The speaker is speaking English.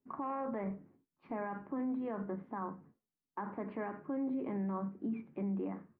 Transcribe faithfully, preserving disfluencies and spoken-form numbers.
called the Cherrapunji of the South, after Cherrapunji in northeast India.